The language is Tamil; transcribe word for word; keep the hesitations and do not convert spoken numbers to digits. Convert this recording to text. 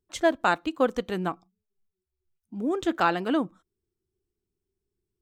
பேச்சுலர் பார்ட்டி கொடுத்துட்டு இருந்தான். மூன்று காலங்களும்